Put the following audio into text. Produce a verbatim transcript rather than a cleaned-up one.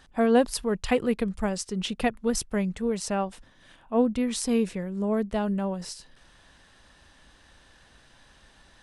Her lips were tightly compressed, and she kept whispering to herself, "O dear Saviour, Lord, thou knowest."